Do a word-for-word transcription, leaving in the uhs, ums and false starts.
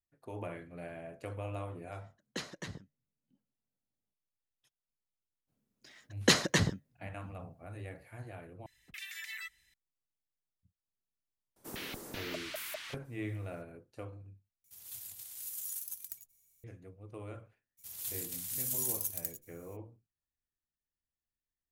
của bạn là trong bao lâu vậy ha? Ừ. Hai năm là một khoảng thời gian khá dài đúng không? Thì tất nhiên là trong hình dung của tôi á, thì những cái mối quan hệ kiểu